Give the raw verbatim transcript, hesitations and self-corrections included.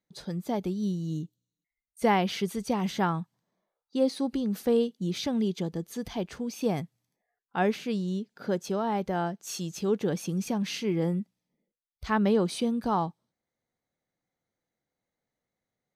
存在的意义。在十字架上，耶稣并非以胜利者的姿态出现，而是以渴求爱的祈求者形象示人。他没有宣告